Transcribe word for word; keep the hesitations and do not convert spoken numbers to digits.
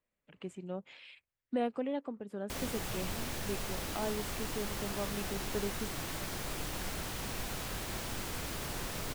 porque si no, me da cólera con personas que se quejan de que, ay, es que yo no tengo amigos, pero es que